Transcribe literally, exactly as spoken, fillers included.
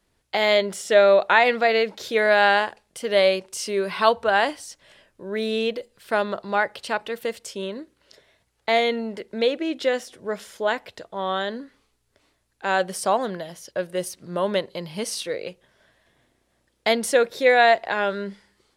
And so I invited Kira today to help us read from Mark chapter fifteen and maybe just reflect on uh, the solemnness of this moment in history. And so, Kira, um,